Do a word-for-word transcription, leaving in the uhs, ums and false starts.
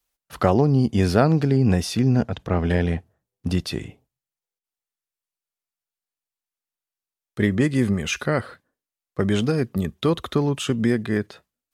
В колонии из Англии насильно отправляли детей. При беге в мешках побеждает не тот, кто лучше бегает,